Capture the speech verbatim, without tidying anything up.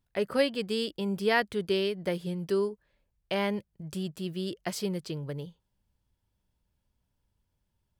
ꯑꯩꯈꯣꯏꯒꯤꯗꯤ ꯏꯟꯗꯤꯌꯥ ꯇꯨꯗꯦ, ꯗ Hindu, N D T V ꯑꯁꯤꯅꯆꯤꯡꯕꯅꯤ꯫